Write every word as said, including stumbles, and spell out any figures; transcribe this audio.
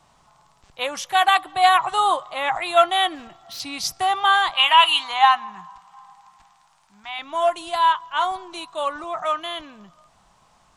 Euskarak behar du herri honen sistema eragilean. Memoria handiko lur honen